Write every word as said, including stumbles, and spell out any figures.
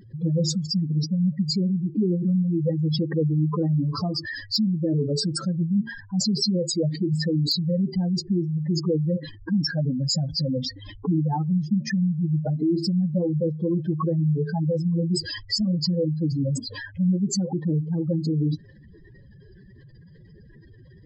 რესურს ცენტრის ბენეფიციარები ევრომეიდაზე შეკრებილ უკრაინელ ხალხს სოლიდარობას უცხადებენ. ასოციაცია ხიდსეული სიბერი თავის ფეისბუქის გვერდზე განცხადებას ავრცელებს. გვინდა აღნიშნოთ ჩვენი დიდი პატივისცემა დაუდასტუროთ უკრაინული ხანდაზმულების საოცარ ენთუზიაზმს, რომლებიც საკუთარი თავგანწირვის